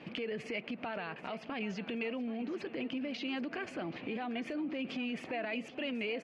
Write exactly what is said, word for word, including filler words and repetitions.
queira se equiparar aos países de primeiro mundo, você tem que investir em educação. E realmente você não tem que esperar espremer